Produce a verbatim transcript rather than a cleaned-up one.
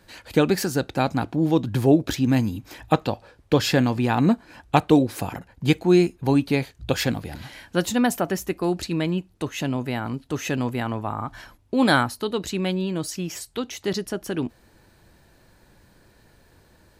Chtěl bych se zeptat na původ dvou příjmení, a to Tošenovjan a Toufar. Děkuji, Vojtěch Tošenovjan. Začneme statistikou příjmení Tošenovjan, Tošenovjanová. U nás toto příjmení nosí sto čtyřicet sedm